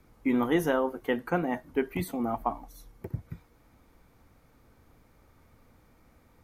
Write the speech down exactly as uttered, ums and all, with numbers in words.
Une réserve qu'elle connaît depuis son enfance.